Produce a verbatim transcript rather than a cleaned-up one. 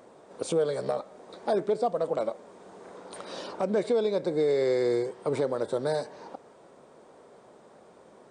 சிவலிங்கம் தான், அது பெருசாக பண்ணக்கூடாது. அந்த சிவலிங்கத்துக்கு அபிஷேகம் பண்ண சொன்னேன்.